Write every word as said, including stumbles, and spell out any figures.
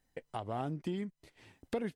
avanti per